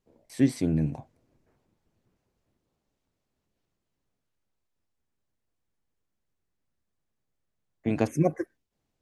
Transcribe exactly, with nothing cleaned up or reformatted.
쓸 수 있는 거. 그러니까 스마트,